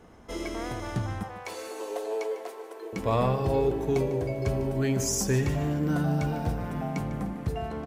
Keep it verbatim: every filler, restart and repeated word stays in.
Palco em cena,